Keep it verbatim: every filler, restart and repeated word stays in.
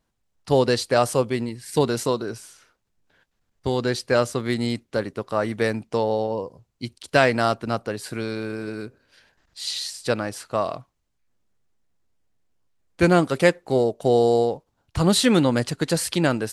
遠出して遊びに、そうです、そうです。遠出して遊びに行ったりとか、イベント行きたいなってなったりするしじゃないですか。で、なんか結構こう、楽しむのめちゃくちゃ好きなんで